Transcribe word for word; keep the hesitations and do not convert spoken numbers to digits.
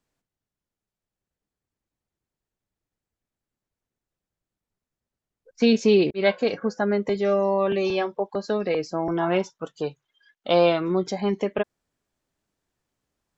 Sí, sí, mira que justamente yo leía un poco sobre eso una vez porque eh, mucha gente